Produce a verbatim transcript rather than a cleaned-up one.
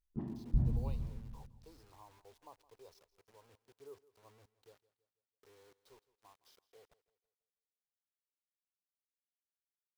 det var ingen fin handbollsmatch på det sättet. Det var mycket grupp, det var mycket eh, tuff match. Och